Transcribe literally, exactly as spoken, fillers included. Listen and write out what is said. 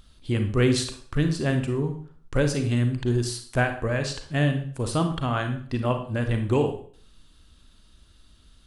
He embraced Prince Andrew, pressing him to his fat breast, and for some time did not let him go.